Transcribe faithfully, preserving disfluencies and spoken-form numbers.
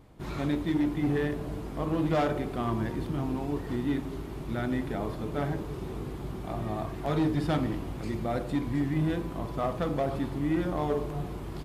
connectivity है और रोजगार के काम है, इसमें हम लोगों को तेजी लाने की आवश्यकता है और इस दिशा में अभी बातचीत भी हुई है और सार्थक बातचीत हुई है और